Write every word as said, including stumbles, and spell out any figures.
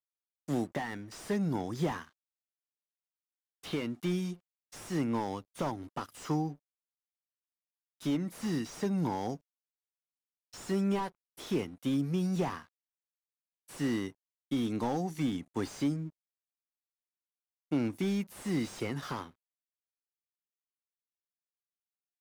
父干生我也，天地使我壮百出，金子生我，是压天地命也，子以我为不信，吾为子先行。